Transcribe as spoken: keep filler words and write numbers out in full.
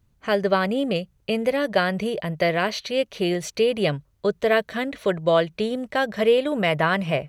हल्द्वानी में इंदिरा गांधी अंतर्राष्ट्रीय खेल स्टेडियम उत्तराखंड फुटबॉल टीम का घरेलू मैदान है।